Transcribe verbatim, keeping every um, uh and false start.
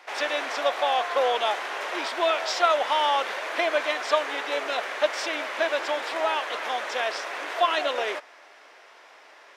Into the far corner. He's worked so hard. Him against Onyedinma had seemed pivotal throughout the contest. Finally,